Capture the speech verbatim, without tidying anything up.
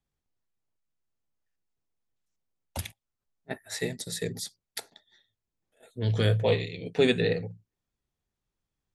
Eh, ha senso, ha senso. Comunque poi, poi vedremo.